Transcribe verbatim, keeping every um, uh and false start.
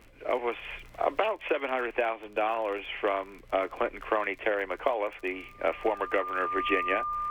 Uh, was about seven hundred thousand dollars from uh, Clinton crony Terry McAuliffe, the uh, former governor of Virginia.